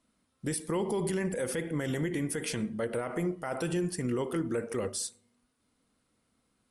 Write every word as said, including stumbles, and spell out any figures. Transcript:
This procoagulant effect may limit infection by trapping pathogens in local blood clots.